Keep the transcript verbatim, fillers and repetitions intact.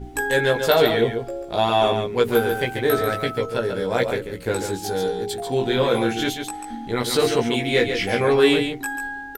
and they'll tell you um, whether they think it is, and I think they'll tell you they like it because it's a it's a cool deal. And there's just, you know, social media generally